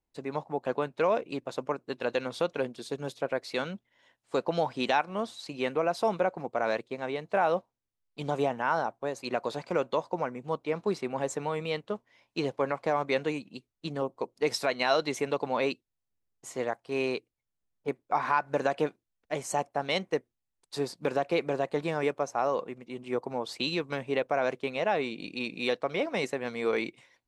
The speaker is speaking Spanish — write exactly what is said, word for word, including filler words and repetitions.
Entonces vimos como que algo entró y pasó por detrás de nosotros. Entonces nuestra reacción fue como girarnos siguiendo a la sombra como para ver quién había entrado y no había nada, pues. Y la cosa es que los dos como al mismo tiempo hicimos ese movimiento y después nos quedamos viendo y, y, y no, co- extrañados diciendo como, hey, ¿será que, que- ajá, verdad que, exactamente, entonces, verdad que, verdad que alguien había pasado? Y, y yo como, sí, yo me giré para ver quién era y, y, y él también me dice mi amigo